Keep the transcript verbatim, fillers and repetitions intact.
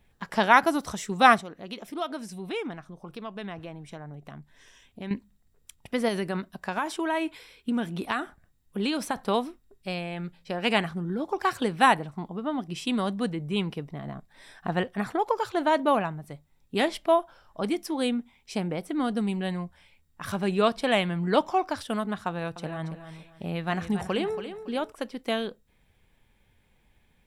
הכרה כזאת חשובה, של להגיד, אפילו אגב זבובים, אנחנו חולקים הרבה מהגנים שלנו איתם. יש בזה, זה גם הכרה שאולי היא מרגיעה, או לי עושה טוב, שרגע, אנחנו לא כל כך לבד, אנחנו הרבה פעמים מרגישים מאוד בודדים כבני אדם, אבל אנחנו לא כל כך לבד בעולם הזה. יש פה עוד יצורים שהם בעצם מאוד דומים לנו, החוויות שלהם הן לא כל כך שונות מהחוויות שלנו, ואנחנו יכולים להיות קצת יותר